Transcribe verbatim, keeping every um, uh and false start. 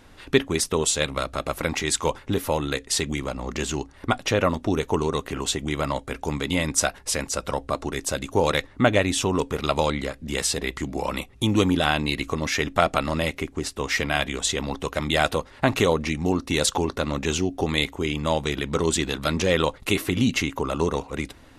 Per questo, osserva Papa Francesco, le folle seguivano Gesù, ma c'erano pure coloro che lo seguivano per convenienza, senza troppa purezza di cuore, magari solo per la voglia di essere più buoni. In duemila anni, riconosce il Papa, non è che questo scenario sia molto cambiato. Anche oggi molti ascoltano Gesù come quei nove lebbrosi del Vangelo che, felici con la loro ritorno,